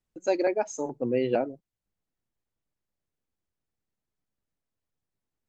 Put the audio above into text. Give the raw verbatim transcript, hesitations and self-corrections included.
desagregação também já, né?